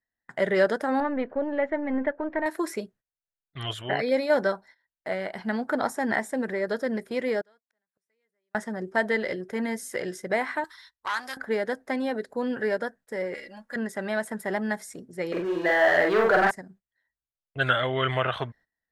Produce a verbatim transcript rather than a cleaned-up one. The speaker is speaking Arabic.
الرياضات عمومًا بيكون لازم إن أنت تكون تنافسي في مضبوط. أي رياضة. آآ إحنا ممكن أصلًا نقسّم الرياضات إن في رياضات مثلًا البادل، التنس، السباحة، وعندك رياضات تانية بتكون رياضات آه، ممكن نسميها مثلًا سلام نفسي زي اليوجا مثلًا. أنا أول مرّة آخُد